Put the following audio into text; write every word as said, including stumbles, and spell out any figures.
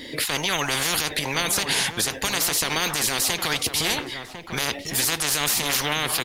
Fanny, on l'a vu rapidement, tu sais, vous n'êtes pas nécessairement des anciens coéquipiers, mais vous êtes des anciens joueurs.